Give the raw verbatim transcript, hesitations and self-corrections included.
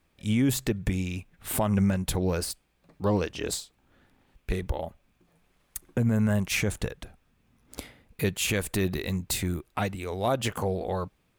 used to be fundamentalist religious people. And then that shifted. It shifted into ideological or